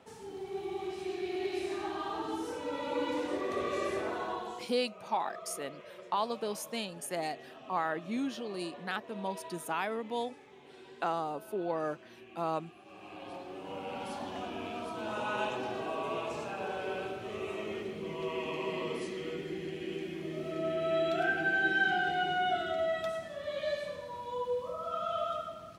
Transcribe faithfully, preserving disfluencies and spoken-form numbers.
Pig parks and all of those things that are usually not the most desirable uh, for um,